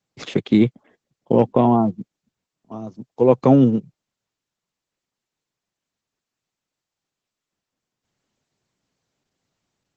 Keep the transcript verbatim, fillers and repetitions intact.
aqui, colocar uma, uma colocar um